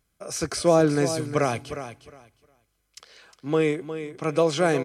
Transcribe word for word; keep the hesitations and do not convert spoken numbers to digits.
сексуальность в браке. Мы продолжаем